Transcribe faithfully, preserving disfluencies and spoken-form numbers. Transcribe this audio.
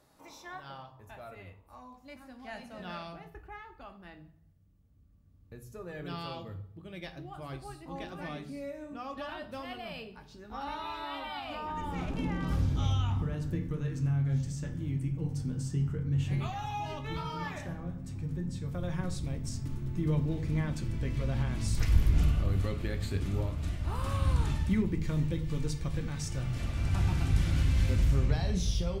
Is it shut? No. It's got to be. Oh, listen, what yeah, no. Where's the crowd gone then? It's still there, but no, it's over. We're going to get advice. We'll oh, get advice. You. No, don't. No, no, no. Actually, I'm not. Oh, Perez Big Brother is now going to set you the ultimate secret mission. Oh, no. Hour to convince your fellow housemates that you are walking out of the Big Brother house. Oh, we broke the exit and what? You will become Big Brother's puppet master. The Perez Show